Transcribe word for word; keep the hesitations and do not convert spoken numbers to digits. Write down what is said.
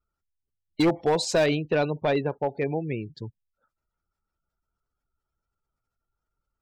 eu posso sair e entrar no país a qualquer momento.